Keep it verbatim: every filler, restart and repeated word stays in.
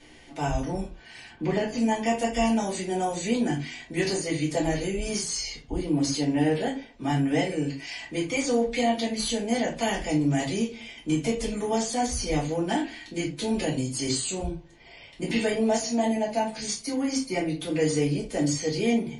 Faharoa, mbola tia nangataka naoviana naoviana mihoatra izay vitanareo izy. Hoy Monseigneur Manuel. Meteza ho mpianatra missionnaire tahaka ny Maria, ny tetiny loasa sy avoana ny tondra ny Jesoa. Ny mpivahiny masina any anaty Kristy izy dia mitondra izay hitany sy reny